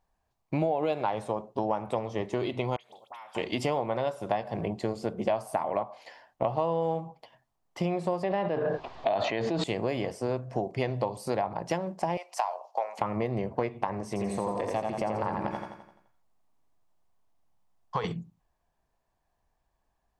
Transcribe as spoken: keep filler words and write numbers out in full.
默认来说，读完中学就一定会读大学。以前我们那个时代肯定就是比较少了。然后听说现在的呃学士学位也是普遍都是了嘛，这样在找工方面你会担心说等下比较难吗？会。